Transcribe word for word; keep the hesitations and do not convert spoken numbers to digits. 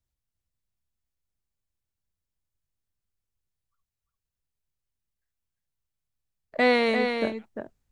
Eita. Eita.